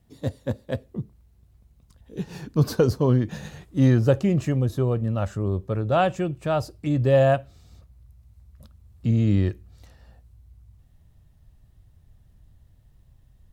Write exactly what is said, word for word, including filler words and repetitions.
Ну, це знову. І закінчуємо сьогодні нашу передачу. Час іде. І